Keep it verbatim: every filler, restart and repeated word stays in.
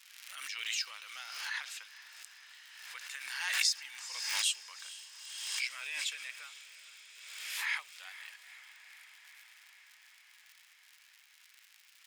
ام جوري شوارع ما حرفا والتنها اسمي مفرد منصوبك جماريان شنك حودانية